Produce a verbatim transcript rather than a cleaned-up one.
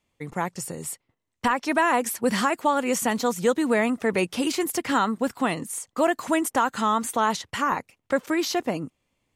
practices. Pack your bags with high-quality essentials you'll be wearing for vacations to come with Quince. Go to quince.com slash pack for free shipping